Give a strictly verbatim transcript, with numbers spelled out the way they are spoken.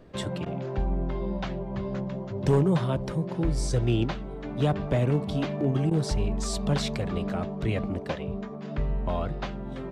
झुके, दोनों हाथों को जमीन या पैरों की उंगलियों से स्पर्श करने का प्रयत्न करें और